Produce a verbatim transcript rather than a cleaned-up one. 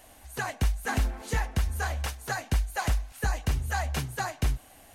Say, say, shit, say, say, say, say, say, say.